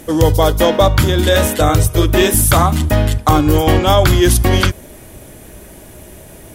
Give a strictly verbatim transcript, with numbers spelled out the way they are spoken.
Rubber dubber peerless dance to this song, and round a way squeeze.